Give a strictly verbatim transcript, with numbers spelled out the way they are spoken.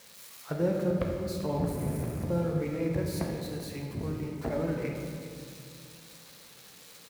Other components of the related sciences include the travel day.